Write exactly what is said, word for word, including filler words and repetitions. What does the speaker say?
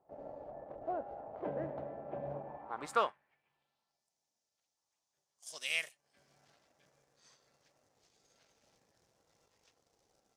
¿Me han visto? Joder.